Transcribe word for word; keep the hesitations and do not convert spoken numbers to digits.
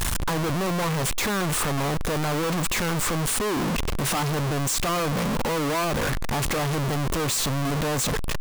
I would no more have turned from it than I would have turned from food if I had been starving, or water after I had been thirsty in the desert.